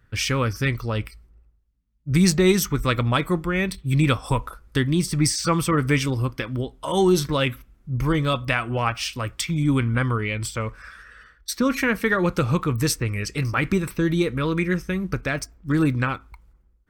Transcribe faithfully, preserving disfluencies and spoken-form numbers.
a show, I think, like, these days with like a micro brand, you need a hook. There needs to be some sort of visual hook that will always like bring up that watch like to you in memory. And so still trying to figure out what the hook of this thing is. It might be the thirty-eight millimeter thing, but that's really not